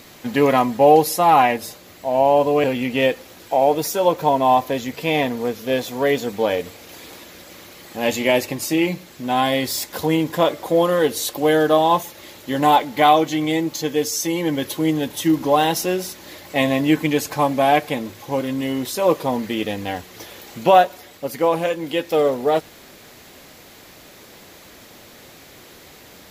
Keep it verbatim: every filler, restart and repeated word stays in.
Do it on both sides all the way till you get all the silicone off as you can with this razor blade. And as you guys can see, nice clean cut corner, it's squared off. You're not gouging into this seam in between the two glasses, and then you can just come back and put a new silicone bead in there. But let's go ahead and get the rest.